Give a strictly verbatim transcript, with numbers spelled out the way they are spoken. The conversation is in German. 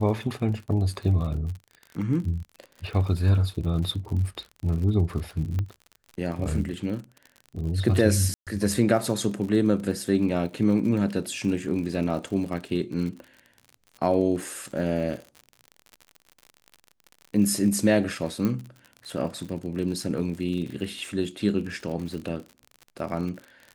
War auf jeden Fall ein spannendes Thema. Also. Mhm. Ich hoffe sehr, dass wir da in Zukunft eine Lösung für finden. Ja, hoffentlich, ne? Also es gibt ja, es, deswegen gab es auch so Probleme, weswegen ja Kim Jong-un hat ja zwischendurch irgendwie seine Atomraketen auf äh, ins, ins Meer geschossen. Das war auch ein super Problem, dass dann irgendwie richtig viele Tiere gestorben sind da, daran.